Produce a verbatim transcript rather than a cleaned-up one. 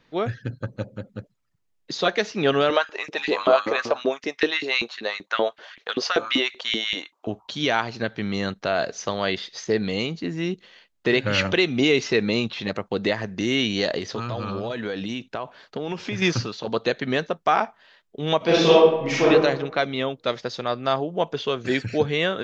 Ué? Só que assim, eu não era uma, uma criança muito inteligente, né? Então, eu não sabia que o que arde na pimenta são as sementes e teria que É. espremer as sementes, né? Pra poder arder e, e soltar um Aham. óleo ali e tal. Então, eu não fiz isso. Eu só botei a pimenta, pá. Uma pessoa me escondi atrás de um caminhão que estava estacionado na rua. Uma pessoa veio correndo.